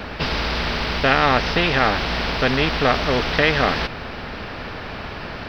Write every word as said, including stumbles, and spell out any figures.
Sa'asiha, Banipla o Keha.